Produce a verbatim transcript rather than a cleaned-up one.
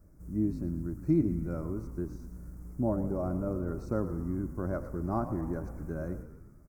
use in repeating those this morning, though I know there are several of you who perhaps were not here yesterday.